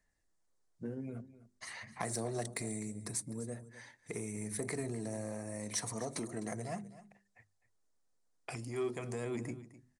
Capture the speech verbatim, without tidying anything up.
مم. عايز اقول لك إيه، انت اسمه ايه ده؟ إيه، فاكر ال- الشفرات اللي كنا بنعملها؟ ايوه، جامده قوي دي.